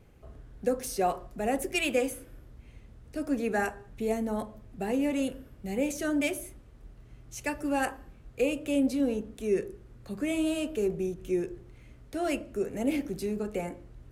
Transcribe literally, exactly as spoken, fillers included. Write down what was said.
読書バラ作りです。特技はピアノ、バイオリン、ナレーションです。資格は英検準いっ級、国連英検 ビー 級、トーイックななひゃくじゅうごてん、